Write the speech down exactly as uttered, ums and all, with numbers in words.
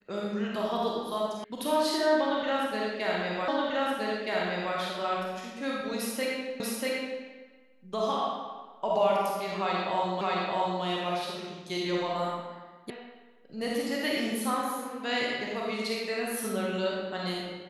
ömrünü daha da uzatma Bu tarz şeyler bana biraz garip gelmeye baş bana biraz garip gelmeye başladı artık. Çünkü bu istek bu istek daha abartı bir hal alma, hal almaya başladı gibi geliyor bana. Neticede insansın ve yapabileceklerin sınırlı. Hani